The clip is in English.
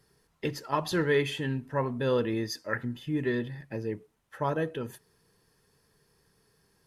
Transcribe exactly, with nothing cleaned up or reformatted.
Its observation probabilities are computed as a product of